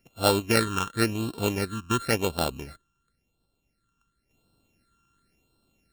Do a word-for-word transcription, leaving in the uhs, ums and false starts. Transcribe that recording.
a également émis un avis défavorable.